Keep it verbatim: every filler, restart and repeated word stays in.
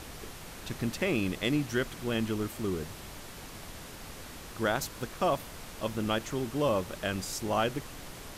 to contain any dripped glandular fluid. Grasp the cuff of the nitrile glove and slide the